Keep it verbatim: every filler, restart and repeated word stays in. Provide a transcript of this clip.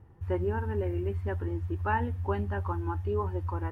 El exterior de la iglesia principal cuenta con motivos decorativos.